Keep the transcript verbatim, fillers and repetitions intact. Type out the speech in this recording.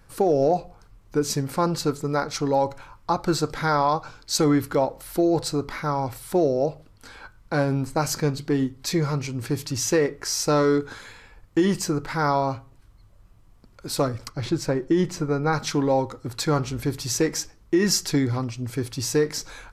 four that's in front of the natural log up as a power, so we've got four to the power four, and that's going to be two hundred fifty-six. So e to the power, sorry, I should say e to the natural log of two hundred fifty-six is two hundred fifty-six,